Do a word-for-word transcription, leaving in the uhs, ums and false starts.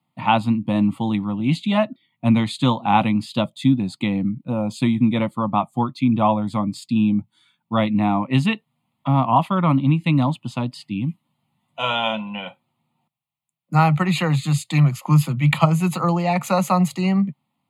hasn't been fully released yet, and they're still adding stuff to this game. Uh, so you can get it for about fourteen dollars on Steam right now. Is it uh, offered on anything else besides Steam? Uh, no. No, I'm pretty sure it's just Steam exclusive because it's early access on Steam.